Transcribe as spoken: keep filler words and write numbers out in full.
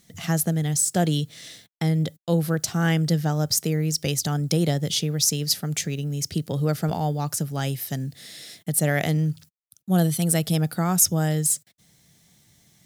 has them in a study, and over time develops theories based on data that she receives from treating these people who are from all walks of life and et cetera. And one of the things I came across was